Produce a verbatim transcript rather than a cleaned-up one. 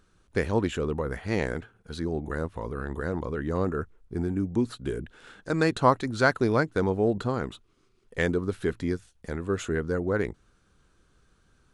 They held each other by the hand, as the old grandfather and grandmother yonder in the new booths did, and they talked exactly like them of old times, and of the fiftieth anniversary of their wedding.